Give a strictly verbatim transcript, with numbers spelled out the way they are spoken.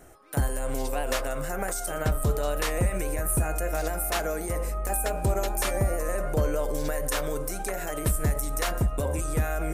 قلم و ورقم همش تنوع داره، میگن سطح قلم فرای تصوراته. بالا اومدم و دیگه حریف ندیدم، باقیم